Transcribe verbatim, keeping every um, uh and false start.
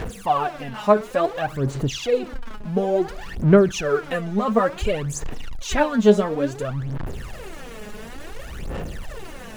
fought and heartfelt efforts to shape, mold, nurture, and love our kids challenges our wisdom.